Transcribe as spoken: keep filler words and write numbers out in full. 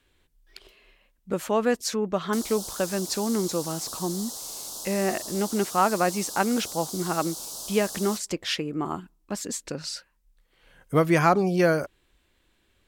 Bevor wir zu Behandlung, Prävention und sowas kommen, äh, noch eine Frage, weil Sie es angesprochen haben. Diagnostikschema, was ist das? Aber wir haben hier